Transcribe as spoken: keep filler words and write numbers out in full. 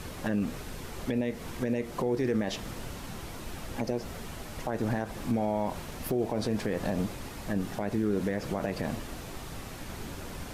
and when I when I go to the match, I just try to have more full concentrate and and try to do the best what I can.